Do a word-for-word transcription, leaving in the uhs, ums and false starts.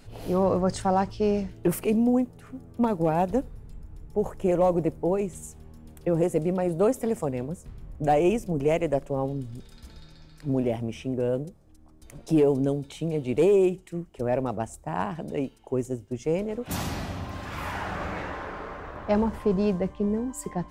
Eu, eu vou te falar que... Eu fiquei muito magoada, porque logo depois eu recebi mais dois telefonemas da ex-mulher e da atual mulher me xingando, que eu não tinha direito, que eu era uma bastarda e coisas do gênero. É uma ferida que não cicatriza.